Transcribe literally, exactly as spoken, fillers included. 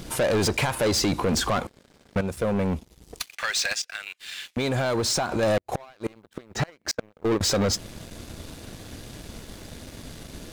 It was a cafe sequence quite in the filming process, and me and her were sat there quietly in between takes, and all of a sudden